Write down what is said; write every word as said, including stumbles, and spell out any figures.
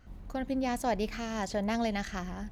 คุณอภิญญาสวัสดีค่ะเชิญนั่งเลยนะคะ